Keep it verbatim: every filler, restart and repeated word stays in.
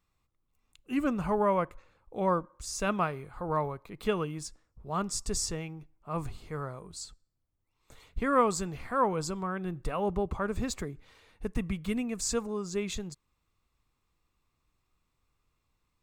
Even the heroic or semi-heroic Achilles wants to sing of heroes. Heroes and heroism are an indelible part of history. At the beginning of civilizations,